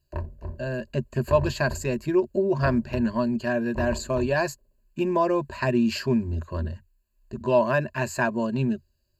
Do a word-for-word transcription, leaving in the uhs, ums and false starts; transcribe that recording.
اتفاق شخصیتی رو او هم پنهان کرده در سایه است، این ما رو پریشون میکنه، گاهن عصبانی میکنه.